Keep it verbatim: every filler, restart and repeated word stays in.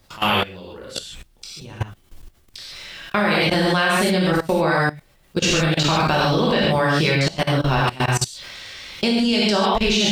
high and low risk. Yeah. All right, and then lastly, number four, which we're going to talk about a little bit more here to end the podcast. In the adult patient